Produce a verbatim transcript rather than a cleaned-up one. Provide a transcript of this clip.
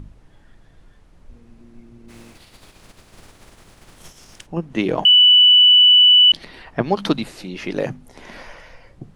Oddio. È molto difficile.